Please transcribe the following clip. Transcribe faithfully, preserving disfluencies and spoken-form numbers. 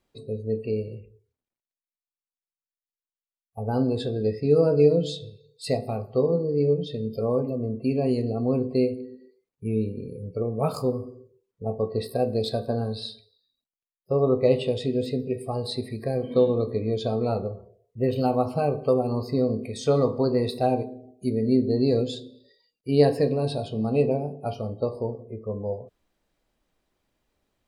Desde que Adán desobedeció a Dios, se apartó de Dios, entró en la mentira y en la muerte y entró bajo la potestad de Satanás. Todo lo que ha hecho ha sido siempre falsificar todo lo que Dios ha hablado, deslavazar toda noción que solo puede estar y venir de Dios y hacerlas a su manera, a su antojo y como